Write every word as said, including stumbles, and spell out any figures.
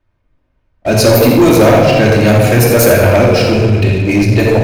Als er auf die Uhr sah, stellte Jan fest, dass er eine halbe Stunde mit dem Lesen der